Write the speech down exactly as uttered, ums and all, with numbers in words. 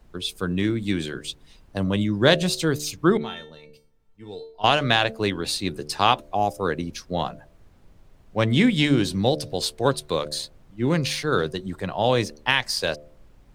for new users. And when you register through MyLink, you will automatically receive the top offer at each one. When you use multiple sports books, you ensure that you can always access